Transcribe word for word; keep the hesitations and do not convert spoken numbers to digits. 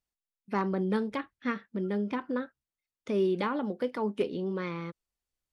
và mình nâng cấp ha, mình nâng cấp nó. Thì đó là một cái câu chuyện mà